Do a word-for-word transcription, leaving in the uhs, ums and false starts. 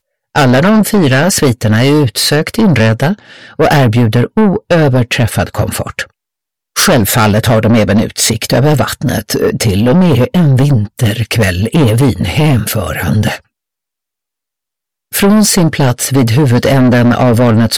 Alla de fyra sviterna är utsökt inredda och erbjuder oöverträffad komfort. Självfallet har de även utsikt över vattnet, till och med en vinterkväll är vin hänförande. Från sin plats vid huvudänden av Walnut